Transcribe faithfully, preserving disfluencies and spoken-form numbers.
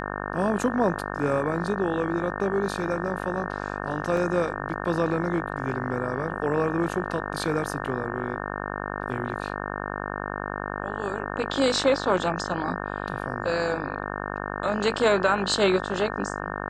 Aa, çok mantıklı ya. Bence de olabilir. Hatta böyle şeylerden falan Antalya'da bit pazarlarına gö- gidelim beraber. Oralarda böyle çok tatlı şeyler satıyorlar böyle evlilik. Olur. Peki şey soracağım sana. Efendim. Ee, önceki evden bir şey götürecek misin?